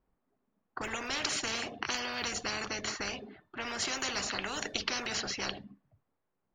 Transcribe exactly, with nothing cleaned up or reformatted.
Colomer C. Álvarez Dardet C. Promoción de la salud y cambio social.